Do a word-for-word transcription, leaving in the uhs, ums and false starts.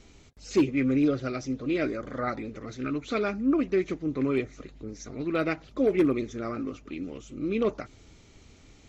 Sí, bienvenidos a la sintonía de Radio Internacional Uppsala, noventa y ocho punto nueve frecuencia modulada, como bien lo mencionaban los primos Minota.